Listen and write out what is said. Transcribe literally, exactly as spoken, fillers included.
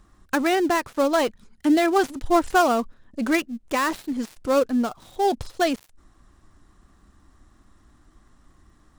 I ran back for a light, and there was the poor fellow, a great gash in his throat, and the whole place